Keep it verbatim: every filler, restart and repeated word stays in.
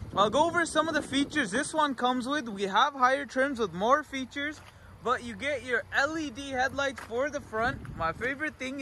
I'll go over some of the features this one comes with. We have higher trims with more features, but you get your L E D headlights for the front. My favorite thing